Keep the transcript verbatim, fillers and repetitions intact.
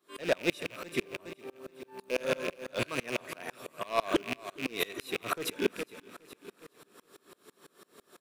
哎，两位喜欢喝酒吗？呃，孟岩老师爱喝啊，你也喜欢喝酒，喝酒，喝酒。